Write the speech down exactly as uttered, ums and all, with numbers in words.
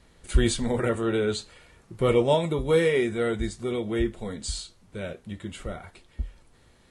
threesome or whatever it is. But along the way, there are these little waypoints that you can track.